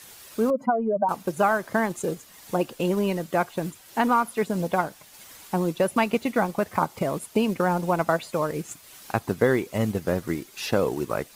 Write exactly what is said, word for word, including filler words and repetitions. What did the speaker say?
We will tell you about bizarre occurrences like alien abductions and monsters in the dark. And we just might get you drunk with cocktails themed around one of our stories. At the very end of every show, we like